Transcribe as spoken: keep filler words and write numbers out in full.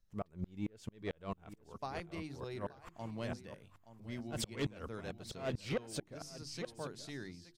about the media, so maybe I don't have to work. Five days later, on Wednesday, we will be getting the third episode. Uh, Jessica, so this is a six-part series.